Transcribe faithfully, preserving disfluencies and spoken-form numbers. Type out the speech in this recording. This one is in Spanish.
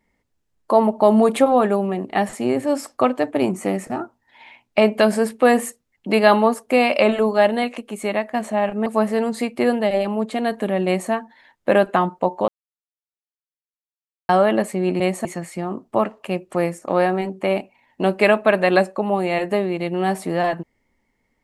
como con mucho volumen, así esos corte princesa. Entonces, pues, digamos que el lugar en el que quisiera casarme fuese en un sitio donde haya mucha naturaleza, pero tampoco lado de la civilización, porque pues obviamente no quiero perder las comodidades de vivir en una ciudad.